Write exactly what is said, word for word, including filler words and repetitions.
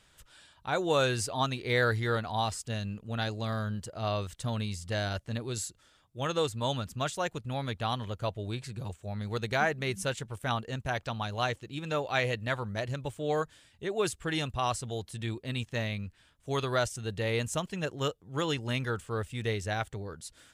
I was on the air here in Austin when I learned of Tony's death, and it was one of those moments, much like with Norm Macdonald a couple weeks ago for me, where the guy had made such a profound impact on my life that even though I had never met him before, it was pretty impossible to do anything for the rest of the day, and something that li- really lingered for a few days afterwards.